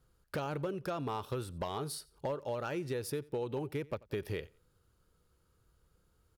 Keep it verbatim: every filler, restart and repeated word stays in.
Carbon کا ماخذ بانس اور اوارئی جیسے پودوں کے پتے تھے۔